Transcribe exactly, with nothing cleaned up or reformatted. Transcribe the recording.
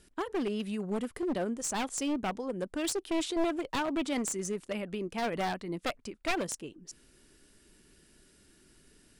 I believe you would have condoned the South Sea Bubble and the persecution of the Albigenses if they had been carried out in effective colour schemes.